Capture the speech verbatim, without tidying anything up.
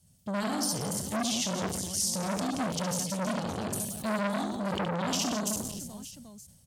Blouses and shorts started at just twenty dollars, along with washables.